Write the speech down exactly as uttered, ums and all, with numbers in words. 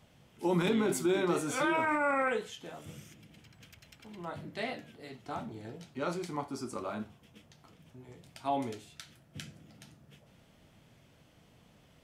Um Himmels Willen, was ist hier? Ich sterbe. Oh nein, der, äh, Daniel? Ja, siehst du, mach das jetzt allein. Nee, hau mich.